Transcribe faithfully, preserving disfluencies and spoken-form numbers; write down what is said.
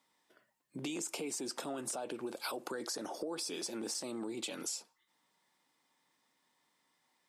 These cases coincided with outbreaks in horses in the same regions.